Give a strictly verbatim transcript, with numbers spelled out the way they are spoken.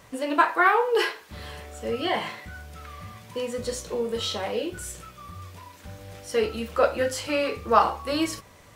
in the background. So yeah, these are just all the shades. So you've got your two, well, these